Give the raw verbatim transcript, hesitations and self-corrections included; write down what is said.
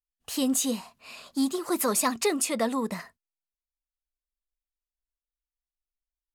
天界一定会走向正确的路的。